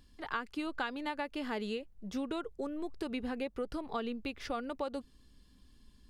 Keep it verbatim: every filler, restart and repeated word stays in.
Akio কামিনাগাকে হারিয়ে জুডোর উন্মুক্ত বিভাগে প্রথম অলিম্পিক স্বর্ণপদক